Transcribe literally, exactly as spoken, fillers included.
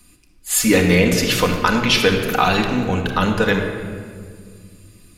Sie ernähren sich von angeschwemmten Algen und anderem